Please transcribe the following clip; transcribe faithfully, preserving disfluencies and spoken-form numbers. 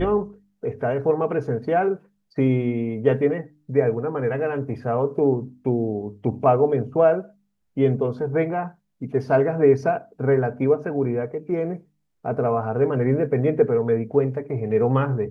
está de forma presencial, si ya tienes de alguna manera garantizado tu, tu, tu pago mensual y entonces vengas y te salgas de esa relativa seguridad que tienes a trabajar de manera independiente, pero me di cuenta que genero más de